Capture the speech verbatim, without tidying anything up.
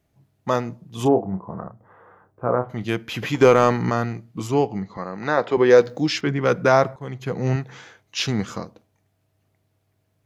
من ذوق میکنم. طرف میگه پیپی دارم، من ذوق میکنم. نه، تو باید گوش بدی و درک کنی که اون چی میخواد.